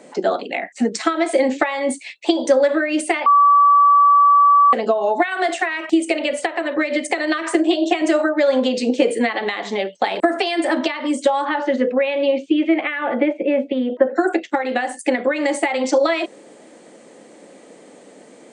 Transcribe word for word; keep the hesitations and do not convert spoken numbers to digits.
stability there. So the Thomas and Friends paint delivery set. Going to go around the track. He's going to get stuck on the bridge. It's going to knock some paint cans over, really engaging kids in that imaginative play. For fans of Gabby's Dollhouse, there's a brand new season out. This is the, the perfect party bus. It's going to bring the setting to life.